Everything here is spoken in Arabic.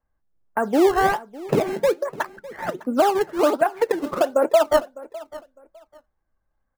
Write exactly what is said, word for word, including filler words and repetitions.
ابوها ضابط في مكافحة المخدرات.